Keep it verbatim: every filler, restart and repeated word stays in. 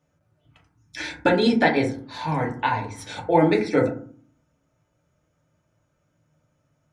Beneath that is hard ice, or a mixture of